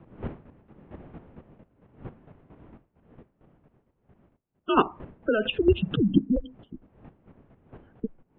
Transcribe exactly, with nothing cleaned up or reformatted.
Ah, praticamente tudo.